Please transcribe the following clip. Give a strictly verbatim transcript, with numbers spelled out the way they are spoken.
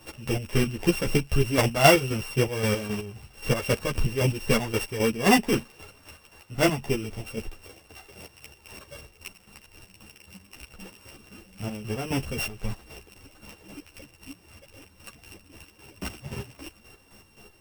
Donc euh, du coup ça fait plusieurs bases sur, euh, sur à chaque fois plusieurs différents astéroïdes. Vraiment cool. Vraiment cool le concept. Euh, vraiment très sympa.